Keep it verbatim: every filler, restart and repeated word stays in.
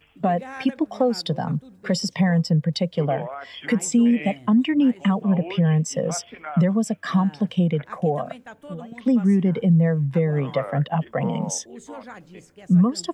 But people close to them, Chris's parents in particular, could see that underneath outward appearances, there was a complicated core, likely rooted in their very different upbringings. Most of